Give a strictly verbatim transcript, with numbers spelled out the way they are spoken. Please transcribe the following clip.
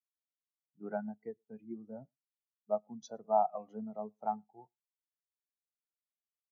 Durant aquest període va conservar el general Franco